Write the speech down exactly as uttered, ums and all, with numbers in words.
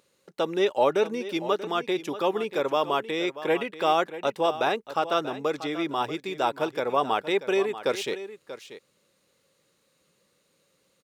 તમને ઓર્ડરની કિંમત માટે ચૂકવણી કરવા માટે ક્રેડિટ કાર્ડ અથવા બેંક ખાતા નંબર જેવી માહિતી દાખલ કરવા માટે પ્રેરિત કરશે.